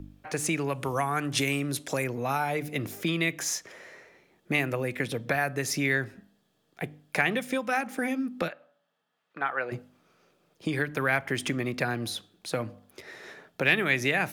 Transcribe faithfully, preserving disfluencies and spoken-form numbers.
to see LeBron James play live in Phoenix. Man, the Lakers are bad this year. I kind of feel bad for him, but not really. He hurt the Raptors too many times. So, but anyways, yeah,